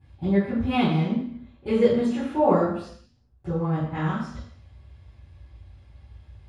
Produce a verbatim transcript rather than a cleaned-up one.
"And your companion, is it Mister Forbes?" the woman asked.